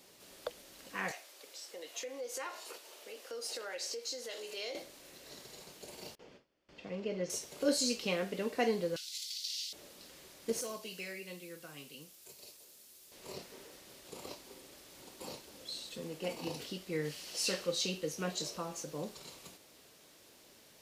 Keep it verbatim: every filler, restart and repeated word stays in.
All right, I'm just going to trim this out right close to our stitches that we did. Try and get as close as you can, but don't cut into them. This will all be buried under your binding. Just trying to get you to keep your circle shape as much as possible.